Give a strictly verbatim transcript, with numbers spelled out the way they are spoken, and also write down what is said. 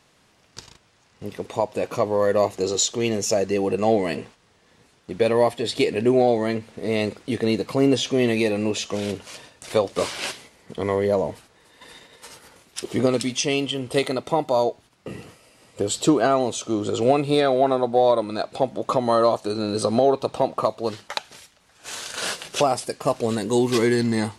You can pop that cover right off. There's a screen inside there with an O-ring. You're better off just getting a new O-ring, and you can either clean the screen or get a new screen filter on a Riello. If you're going to be changing, taking the pump out, there's two Allen screws. There's one here, one on the bottom, and that pump will come right off. And there's a motor to pump coupling, plastic coupling that goes right in there.